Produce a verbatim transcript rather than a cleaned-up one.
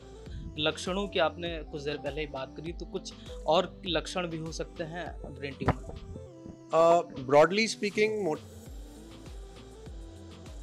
लक्षणों की आपने कुछ देर पहले ही बात करी, तो कुछ और लक्षण भी हो सकते हैं ब्रेन ट्यूमर? Broadly speaking